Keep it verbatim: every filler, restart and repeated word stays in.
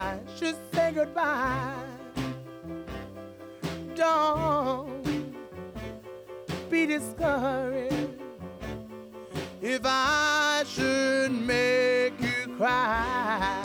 I should say goodbye. Don't be discouraged if I should make you cry.